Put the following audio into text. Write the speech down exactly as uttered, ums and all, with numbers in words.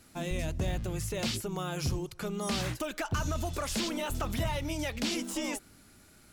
А и от этого сердце мое жутко ноет. Только одного прошу, не оставляй меня гнить.